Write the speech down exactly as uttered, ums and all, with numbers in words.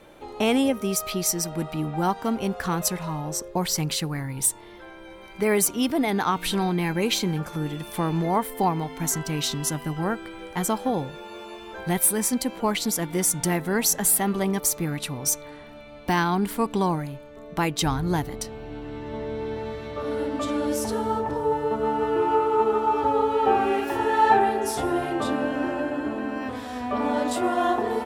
Any of these pieces would be welcome in concert halls or sanctuaries. There is even an optional narration included for more formal presentations of the work as a whole. Let's listen to portions of this diverse assembling of spirituals, Bound for Glory by John Levitt. I'm just a poor, wayfaring stranger, a traveling